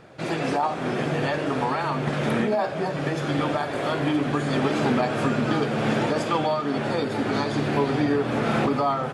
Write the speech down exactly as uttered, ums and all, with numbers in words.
Things out and, and edit them around. You have, you have to basically go back and undo and bring the original back before you can do it. That's no longer the case. You can actually come over here with our